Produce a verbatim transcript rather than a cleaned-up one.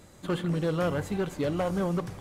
social மீடியால ரசிகர்ஸ் எல்லாருமே வந்து